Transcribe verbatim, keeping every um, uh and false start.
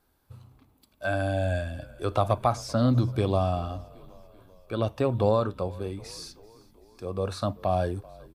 É, eu tava passando pela, pela Teodoro, talvez. Teodoro Sampaio.